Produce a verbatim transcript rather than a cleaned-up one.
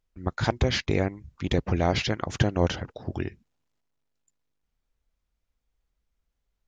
Ein markanter Stern wie der Polarstern auf der Nordhalbkugel.